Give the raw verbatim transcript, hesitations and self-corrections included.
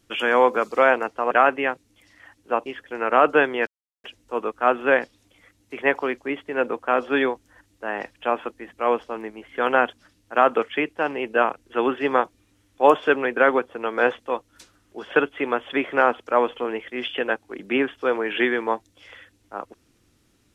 sadržaj ovoga broja na talas radija. Zato iskreno radujem jer to dokazuje, tih nekoliko istina dokazuju da je časopis Pravoslavni misionar rado čitan i da zauzima posebno i dragoceno mesto u srcima svih nas pravoslavnih hrišćana koji bivstvujemo i živimo u